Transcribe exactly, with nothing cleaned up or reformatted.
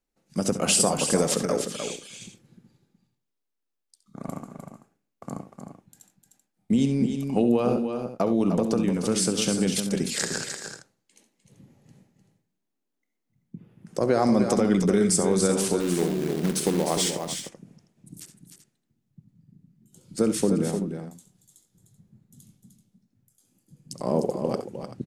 ما تبقاش صعبة كده في الأول. مين هو أول بطل يونيفرسال شامبيون في التاريخ؟ طب يا عم انت راجل برنس اهو زي الفل ومية فل وعشرة زي الفل يا عم. اه